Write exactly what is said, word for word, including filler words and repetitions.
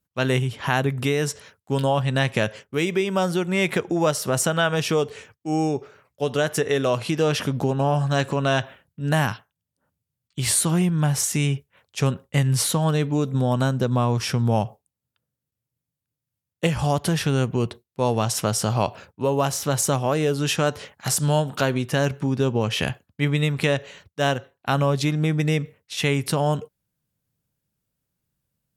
ولی هرگز گناه نکرد. و این به این منظور نیه که او وسوسه نمیشد، او قدرت الهی داشت که گناه نکنه. نه، عیسی مسیح چون انسانی بود مانند ما و شما، احاطه شده بود با وسوسه ها و وسوسه های از او شاید از ما هم قوی تر بوده باشه. میبینیم که در اناجیل میبینیم شیطان